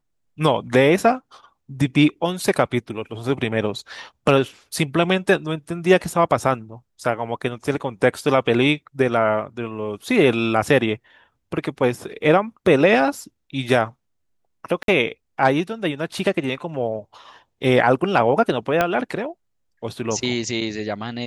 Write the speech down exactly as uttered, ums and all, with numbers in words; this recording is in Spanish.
No, de esa di- vi once capítulos, los once primeros, pero simplemente no entendía qué estaba pasando. O sea, como que no tiene el contexto de la peli, de la, de lo, sí, de la serie. Porque pues eran peleas y ya. Creo que ahí es donde hay una chica que tiene como eh, algo en la boca que no puede hablar, creo. O estoy loco. Sí, sí, se llaman